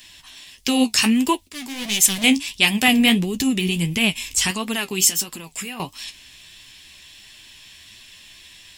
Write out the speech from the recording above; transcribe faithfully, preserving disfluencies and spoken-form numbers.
또 감곡부근에서는 양방면 모두 밀리는데 작업을 하고 있어서 그렇고요.